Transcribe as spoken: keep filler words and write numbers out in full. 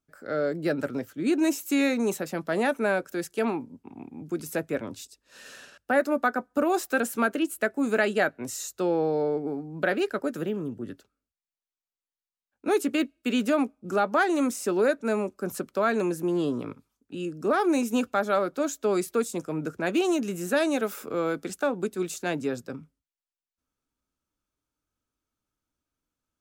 к гендерной флюидности, не совсем понятно, кто и с кем будет соперничать. Поэтому пока просто рассмотрите такую вероятность, что бровей какое-то время не будет. Ну и теперь перейдем к глобальным силуэтным концептуальным изменениям. И главное из них, пожалуй, то, что источником вдохновения для дизайнеров э, перестала быть уличная одежда.